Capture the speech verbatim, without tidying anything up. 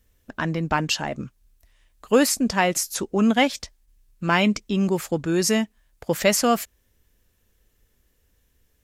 an den Bandscheiben. Größtenteils zu Unrecht, meint Ingo Froboese, Professor